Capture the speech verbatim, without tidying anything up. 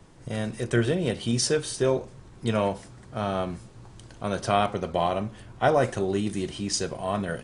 And if there's any adhesive still, you know, um, on the top or the bottom, I like to leave the adhesive on there